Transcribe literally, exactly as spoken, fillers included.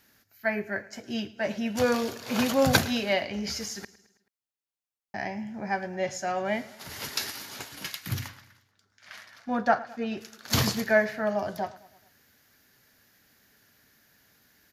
favourite to eat, but he will he will eat it. He's just a... Okay, we're having this, are we? More duck feet, because we go for a lot of duck.